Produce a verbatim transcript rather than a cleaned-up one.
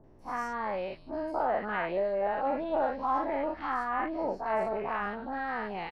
ใช่เพิ่งเปิดใหม่เลยแล้วก็ที่เวิร์คพอยต์เป็นลูกค้าที่ถูกใจบริการมากๆเนี่ย